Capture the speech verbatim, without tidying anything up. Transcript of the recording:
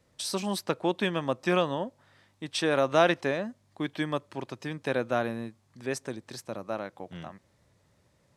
че всъщност таклото им е матирано и че радарите, които имат портативните радари, двеста или триста радара, колко mm. там,